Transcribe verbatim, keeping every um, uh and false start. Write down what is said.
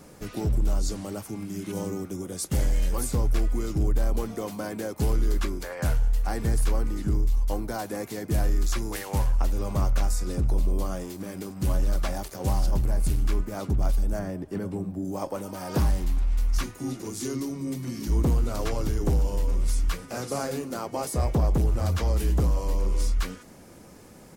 Koku na zama la fum ni ro de go da spend. One talk koku go diamond on my neck all you do. I next one nilu on God that can be a so. I don't my castle come wine man no more by after while. I'm bright in do be I go back to nine. Ime gumbu up one of my line. Chuku go zelu mumi you know na wale was. Eba in na basa kwa bona corridors.